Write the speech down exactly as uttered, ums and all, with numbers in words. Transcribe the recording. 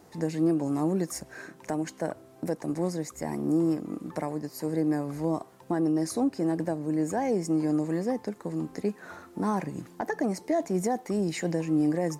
даже не был на улице, потому что в этом возрасте они проводят все время в маминой сумке, иногда вылезая из нее, но вылезает только внутри норы. А так они спят, едят и еще даже не играют